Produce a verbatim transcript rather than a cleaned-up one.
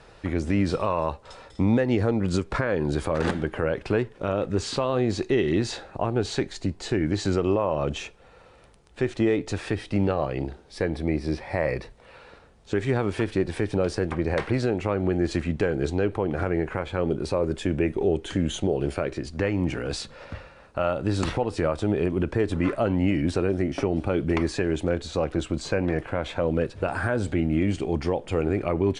because these are many hundreds of pounds, if I remember correctly. Uh, the size is, I'm a sixty-two, this is a large, fifty-eight to fifty-nine centimetres head. So if you have a fifty-eight to fifty-nine centimetre head, please don't try and win this if you don't. There's no point in having a crash helmet that's either too big or too small. In fact, it's dangerous. Uh, this is a quality item. It would appear to be unused. I don't think Sean Pope, being a serious motorcyclist, would send me a crash helmet that has been used or dropped or anything. I will check